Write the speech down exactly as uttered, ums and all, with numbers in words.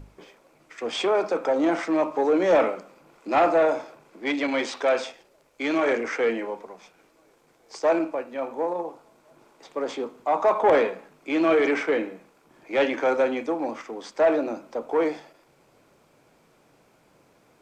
Что все это, конечно, полумера. Надо, видимо, искать иное решение вопроса. Сталин поднял голову и спросил, а какое иное решение? Я никогда не думал, что у Сталина такой